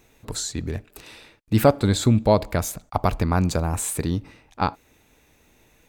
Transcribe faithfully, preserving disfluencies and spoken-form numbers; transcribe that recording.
possibile. Di fatto nessun podcast, a parte Mangianastri, ha